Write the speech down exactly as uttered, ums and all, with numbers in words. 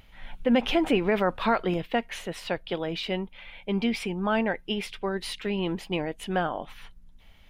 The Mackenzie River partly affects this circulation, inducing minor eastward streams near its mouth.